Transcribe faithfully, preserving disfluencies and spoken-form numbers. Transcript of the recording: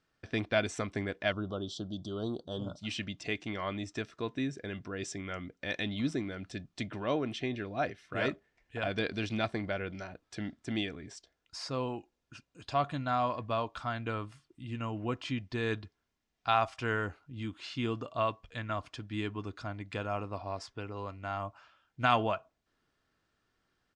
I think that is something that everybody should be doing, and yeah. you should be taking on these difficulties and embracing them and, and using them to to grow and change your life, right? Yeah. yeah. Uh, there, there's nothing better than that, to to me at least. So talking now about kind of, you know, what you did after you healed up enough to be able to kind of get out of the hospital, and now, now what?